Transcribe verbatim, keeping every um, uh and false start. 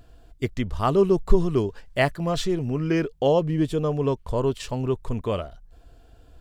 একটি ভাল লক্ষ্য হল এক মাসের মূল্যের অবিবেচনামূলক খরচ সংরক্ষণ করা।